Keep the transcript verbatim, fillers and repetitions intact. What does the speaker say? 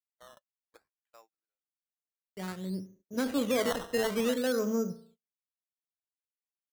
Yani nasıl zorlaştırabilirler onu